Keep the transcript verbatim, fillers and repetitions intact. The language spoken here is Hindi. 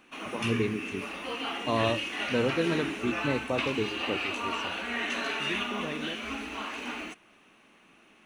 तो हमें देनी चाहिए। अ, ज़रूरत है मतलब वीक में एक बार तो देनी पड़ती है। बिल्कुल भाई मैं